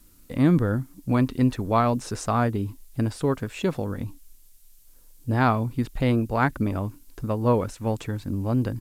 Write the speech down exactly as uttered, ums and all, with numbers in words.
Amber went into wild society in a sort of chivalry. Now he's paying blackmail to the lowest vultures in London.